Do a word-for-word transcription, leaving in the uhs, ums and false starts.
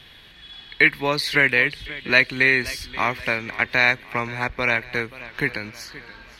It was shredded like lace after an attack from hyperactive kittens.